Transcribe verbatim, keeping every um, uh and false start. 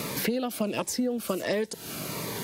Fehler von Erziehung von Eltern.